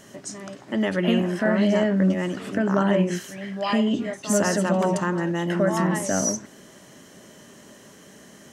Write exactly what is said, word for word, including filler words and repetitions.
I never knew him growing up or knew anything for about life. him. Hate, besides that one time I met him towards himself.